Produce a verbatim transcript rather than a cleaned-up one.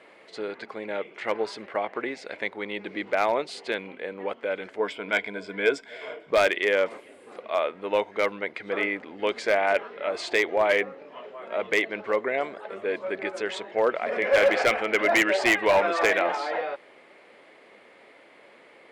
to, to clean up troublesome properties. I think we need to be balanced in, in what that enforcement mechanism is. But if uh, the local government committee looks at a statewide abatement program that, that gets their support, I think that'd be something that would be received well in the State House.